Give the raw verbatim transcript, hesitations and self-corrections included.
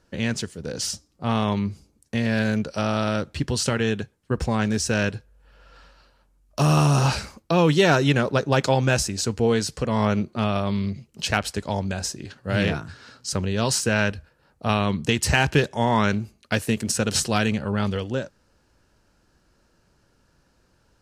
answer for this. Um, and uh, people started replying. They said, uh, oh, yeah, you know, like like all messy. So boys put on um, chapstick all messy, right? Yeah. Somebody else said um, they tap it on, I think, instead of sliding it around their lip.